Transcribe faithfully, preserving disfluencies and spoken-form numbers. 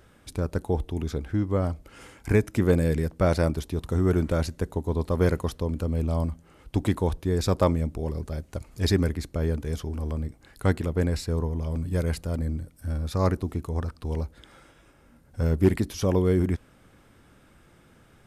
sitä, että kohtuullisen hyvää. Retkiveneilijät pääsääntöisesti, jotka hyödyntää sitten koko tuota verkostoa, mitä meillä on tukikohtien ja satamien puolelta, että esimerkiksi Päijänteen suunnalla niin kaikilla veneseuroilla on järjestää niin saaritukikohdat tuolla virkistysalueen yhdistys.